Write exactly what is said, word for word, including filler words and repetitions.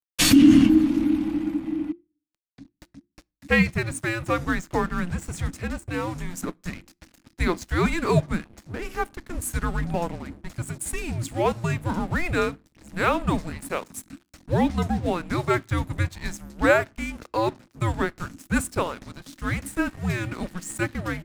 Hey tennis fans, I'm Grace Carter and this is your Tennis Now news update. The Australian Open may have to consider remodeling because it seems Rod Laver Arena is now nobody's house. World number one Novak Djokovic is racking up the records, this time with a straight set win over second-ranked